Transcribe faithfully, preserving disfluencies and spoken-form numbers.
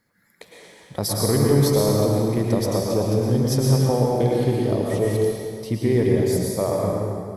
Das Gründungsdatum geht aus der vierten Münze hervor, welche die Aufschrift „Tiberias“ trage.